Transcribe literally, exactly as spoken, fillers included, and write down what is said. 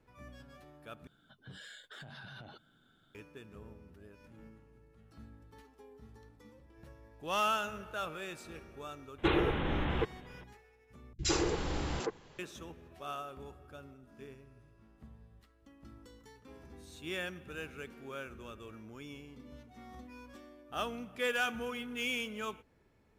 Capi este nombre a ti. Cuántas veces cuando yo esos pagos canté, siempre recuerdo a Don Muín, aunque era muy niño.